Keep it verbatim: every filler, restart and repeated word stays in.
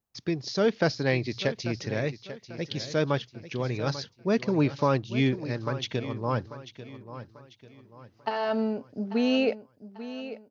It's been so fascinating to chat to you today. Thank you so much for joining us. Where can we find you and Munchkin online? Um, we we.